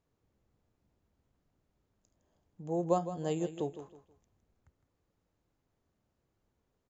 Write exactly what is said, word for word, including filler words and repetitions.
буба на ютуб